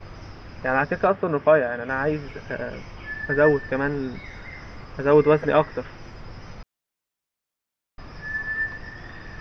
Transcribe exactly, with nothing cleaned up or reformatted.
يعني على كده اصلا رفيع، يعني انا عايز آه، ازود كمان، ازود وزني اكتر.